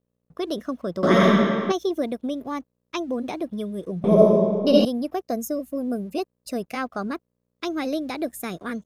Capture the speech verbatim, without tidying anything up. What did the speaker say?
quyết định không khởi tố ai. Ngay khi vừa được minh oan, anh bốn đã được nhiều người ủng hộ. Điển hình như Quách Tuấn Du vui mừng viết trời cao có mắt, anh Hoài Linh đã được giải oan.